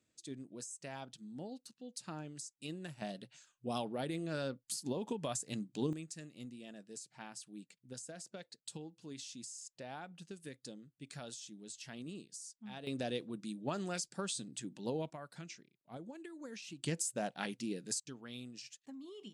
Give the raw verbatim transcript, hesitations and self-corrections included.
student was stabbed multiple times in the head while riding a local bus in Bloomington, Indiana this past week. The suspect told police she stabbed the victim because she was Chinese, mm. adding that it would be one less person to blow up our country. I wonder where she gets that idea, this deranged... The media.